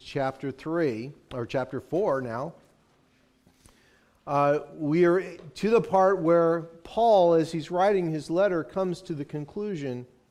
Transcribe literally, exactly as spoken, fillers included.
chapter three, or chapter four now. Uh, we are to the part where Paul, as he's writing his letter, comes to the conclusion